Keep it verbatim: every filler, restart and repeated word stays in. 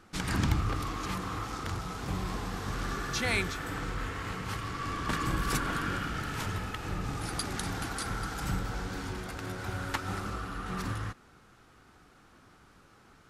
Change.